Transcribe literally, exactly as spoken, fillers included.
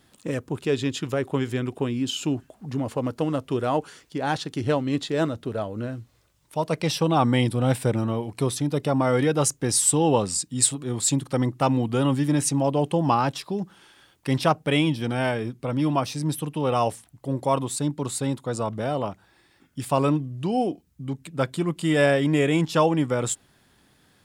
É, porque a gente vai convivendo com isso de uma forma tão natural que acha que realmente é natural, né? Falta questionamento, né, Fernando? O que eu sinto é que a maioria das pessoas, isso eu sinto que também está mudando, vive nesse modo automático, que a gente aprende, né? Para mim, o machismo estrutural, concordo cem por cento com a Isabela, e falando do, do, daquilo que é inerente ao universo.